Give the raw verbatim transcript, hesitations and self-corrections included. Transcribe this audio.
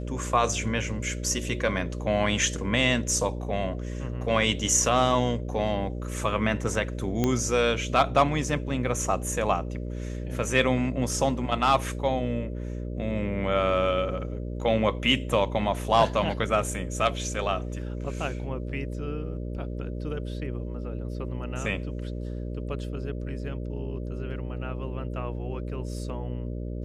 tu fazes mesmo especificamente? Com instrumentos ou com, uhum. com a edição? Com que ferramentas é que tu usas? Dá, dá-me um exemplo engraçado, sei lá, tipo, é. fazer um, um som de uma nave com um, uh, com um apito ou com uma flauta ou uma coisa assim, sabes? Sei lá, tipo... Ah, tá, com um apito, pá, tudo é possível, mas olha, um som de uma nave, tu, tu podes fazer, por exemplo, estás a ver uma nave a levantar voo, aquele som